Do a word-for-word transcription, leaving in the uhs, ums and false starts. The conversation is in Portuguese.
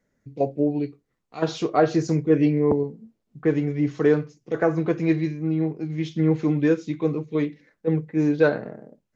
para o público. Acho, acho isso um bocadinho, um bocadinho diferente. Por acaso nunca tinha visto nenhum, visto nenhum filme desses e quando eu fui, lembro que já.